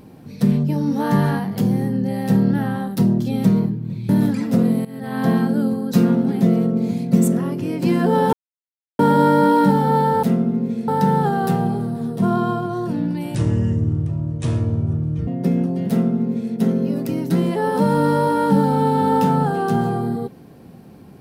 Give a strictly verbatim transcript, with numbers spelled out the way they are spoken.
You're my end and my beginning. And when I lose, I'm winning. 'Cause I give you all, all, all of me. And you give me all.